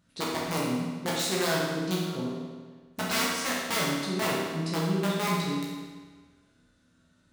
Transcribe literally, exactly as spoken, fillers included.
to the pain which surrounded the decoy, and I sat down to wait until he went on to